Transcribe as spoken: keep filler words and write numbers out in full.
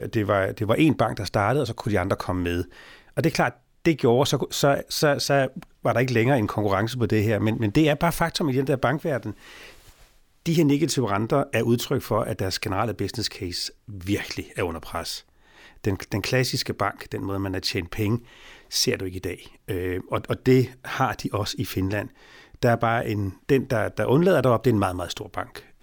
det var, det var en bank, der startede, og så kunne de andre komme med. Og det er klart, det gjorde, så, så, så, så var der ikke længere en konkurrence på det her. Men, men det er bare faktum i den der bankverden. De her negative renter er udtryk for, at deres generelle business case virkelig er under pres. Den, den klassiske bank, den måde, man har tjent penge, ser du ikke i dag. Øh, og, og det har de også i Finland. Der er bare en, den, der, der undlader derop, det er en meget, meget stor bank.